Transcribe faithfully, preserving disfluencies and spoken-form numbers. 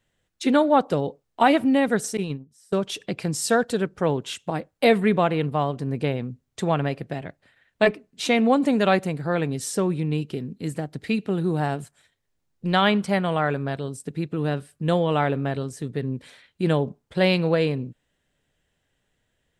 Do you know what, though? I have never seen such a concerted approach by everybody involved in the game to want to make it better. Like, Shane, one thing that I think hurling is so unique in is that the people who have nine, ten All-Ireland medals, the people who have no All-Ireland medals, who've been, you know, playing away in